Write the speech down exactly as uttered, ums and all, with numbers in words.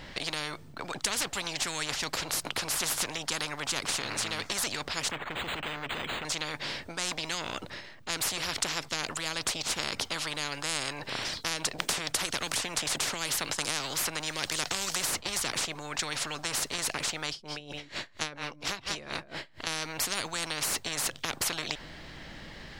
you know, does it bring you joy if you're cons- consistently getting rejections? You know, is it your passion for consistently getting rejections? You know, maybe not. Um, so you have to have that reality check every now and then, and to take that opportunity to try something else, and then you might be like, oh, this is actually more joyful, or this is actually making me um, happier. Um, so that awareness is absolutely